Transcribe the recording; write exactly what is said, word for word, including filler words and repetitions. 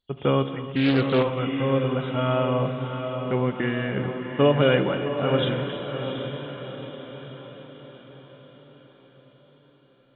todo tranquilo, todo, todo relajado, como que todo me da igual, algo así.